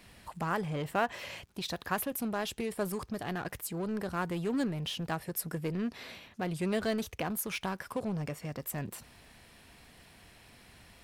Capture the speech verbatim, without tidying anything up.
Wahlhelfer. Die Stadt Kassel zum Beispiel versucht mit einer Aktion gerade junge Menschen dafür zu gewinnen, weil Jüngere nicht ganz so stark Corona-gefährdet sind.